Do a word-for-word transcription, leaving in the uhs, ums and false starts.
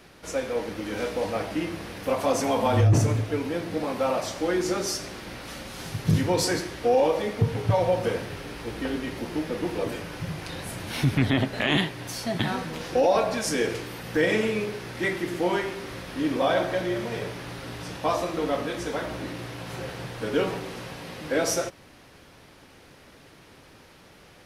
Sair da ouvidoria, retornar aqui para fazer uma avaliação de pelo menos como andar as coisas. E vocês podem cutucar o Roberto, porque ele me cutuca duplamente. Pode dizer, tem o que, que foi e lá eu quero ir amanhã. Você passa no meu gabinete, você vai comigo. Entendeu? Essa